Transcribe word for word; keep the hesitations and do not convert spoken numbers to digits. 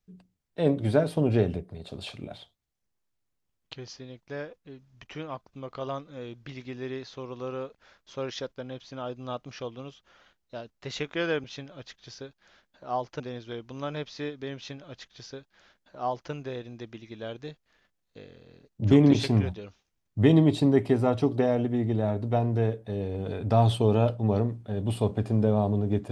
en güzel sonucu elde etmeye çalışırlar. Kesinlikle e, bütün aklımda kalan e, bilgileri, soruları, soru işaretlerinin hepsini aydınlatmış oldunuz. Ya teşekkür ederim için açıkçası Altın Deniz Bey. Bunların hepsi benim için açıkçası altın değerinde bilgilerdi. E, Çok Benim teşekkür için de. ediyorum. Benim için de keza çok değerli bilgilerdi. Ben de e, daha sonra umarım e, bu sohbetin devamını getir.